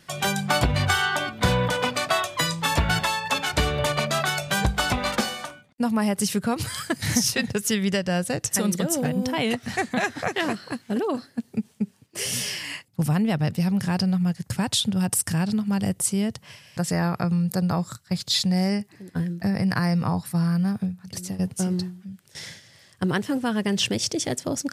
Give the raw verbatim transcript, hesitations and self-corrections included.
Nochmal herzlich willkommen. Schön, dass ihr wieder da seid zu hallo. Unserem zweiten Teil. Ja, hallo. Wo waren wir? Aber wir haben gerade nochmal gequatscht und du hattest gerade nochmal erzählt, dass er ähm, dann auch recht schnell in allem, äh, in allem auch war. Ne? Hattest ja erzählt. Ähm, am Anfang war er ganz schmächtig, als wir aus dem